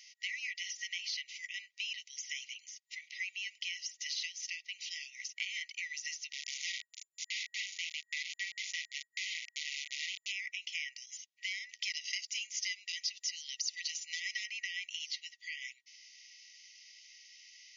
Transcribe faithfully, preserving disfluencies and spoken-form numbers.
They're your destination for unbeatable savings, from premium gifts to show-stopping flowers and irresistible hair and candles. Then get a fifteen-stem bunch of tulips for just nine ninety-nine each with Prime.